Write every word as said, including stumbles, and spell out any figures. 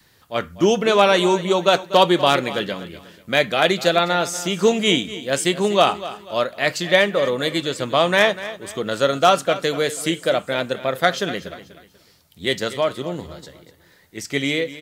اور ڈوبنے والا یہ بھی ہوگا تو بھی باہر نکل جاؤں گی. میں گاڑی چلانا سیکھوں گی یا سیکھوں گا اور ایکسیڈنٹ اور ہونے کی جو سمبھاونا ہے اس کو نظر انداز کرتے ہوئے سیکھ کر اپنے اندر پرفیکشن لے کر یہ جذبہ اور جنون ہونا چاہیے. اس کے لیے